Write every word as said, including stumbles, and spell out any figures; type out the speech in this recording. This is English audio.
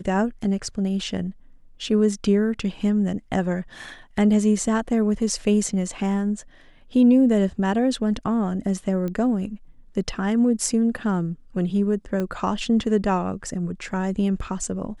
Without an explanation, she was dearer to him than ever, and as he sat there with his face in his hands, he knew that if matters went on as they were going, the time would soon come when he would throw caution to the dogs and would try the impossible.